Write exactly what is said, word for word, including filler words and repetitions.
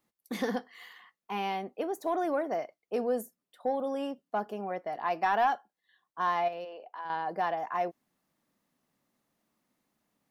And it was totally worth it. It was totally fucking worth it. I got up. I uh, got a, I